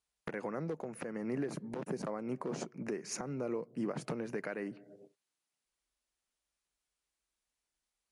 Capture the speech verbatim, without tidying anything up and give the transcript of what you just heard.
pregonando con femeniles voces abanicos de sándalo y bastones de carey.